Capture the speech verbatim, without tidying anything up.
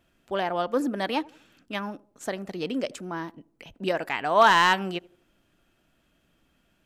populer. Walaupun sebenarnya yang sering terjadi nggak cuma Bjorka doang gitu.